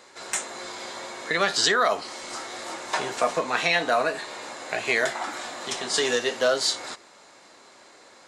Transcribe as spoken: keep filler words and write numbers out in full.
pretty much zero. And if I put my hand on it right here, you can see that it does